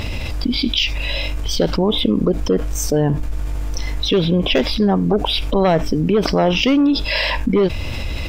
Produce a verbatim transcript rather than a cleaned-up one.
тысяч пятьдесят восемь бэ тэ цэ. Все замечательно. Букс платит без вложений, без